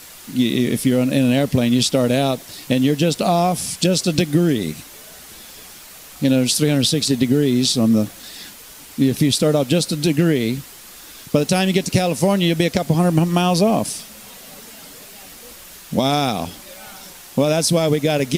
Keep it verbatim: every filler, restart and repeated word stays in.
if you're in an airplane, you start out and you're just off just a degree. You know, there's three hundred sixty degrees on the, if you start off just a degree, by the time you get to California, you'll be a couple hundred miles off. Wow. Well, that's why we got to get